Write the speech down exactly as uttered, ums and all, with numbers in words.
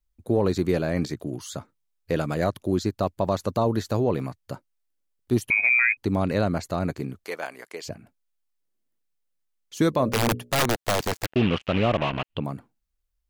Kuolisi vielä ensi kuussa. Elämä jatkuisi tappavasta taudista huolimatta. Pystyi nauttimaan elämästä ainakin nyt kevään ja kesän. Syöpä on tehnyt päivittäisestä kunnostani arvaamattoman.